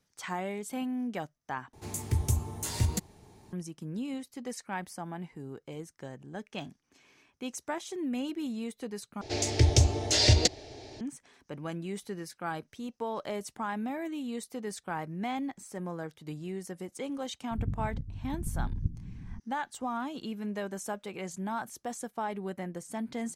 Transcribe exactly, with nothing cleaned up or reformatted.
잘생겼다. You can use to describe someone who is good looking. The expression may be used to describe things, but when used to describe people, it's primarily used to describe men, similar to the use of its English counterpart, handsome. That's why, even though the subject is not specified within the sentence,